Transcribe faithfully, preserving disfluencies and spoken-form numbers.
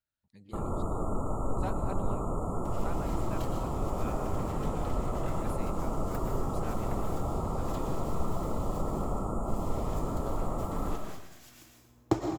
Nag-yellow siya. Sa ano nga, tama yung sinabi mo ano, ah, kasi ang pagtapos namin ng ng